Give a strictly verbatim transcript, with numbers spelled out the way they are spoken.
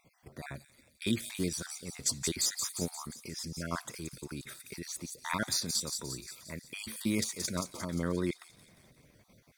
that atheism in its basic form is not a belief. It is the absence of belief. An atheist is not primarily